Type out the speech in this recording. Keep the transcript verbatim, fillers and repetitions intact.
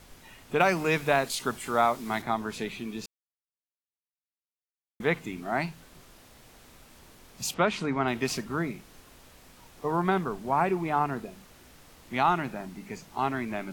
Did I live that scripture out in my conversation? Just convicting, right? Especially when I disagree. But remember, why do we honor them? We honor them because honoring them is